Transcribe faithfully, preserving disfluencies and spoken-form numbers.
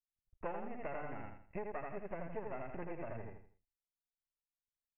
कौमे तराना हे पाकिस्तानचे राष्ट्रगीत आहे.